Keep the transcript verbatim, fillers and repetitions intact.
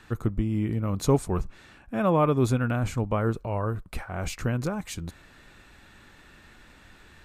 It could be, you know, and so forth. And a lot of those international buyers are cash transactions.